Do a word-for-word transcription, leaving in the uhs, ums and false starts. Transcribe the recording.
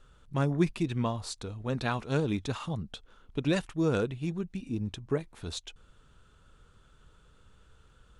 My wicked master went out early to hunt, but left word he would be in to breakfast.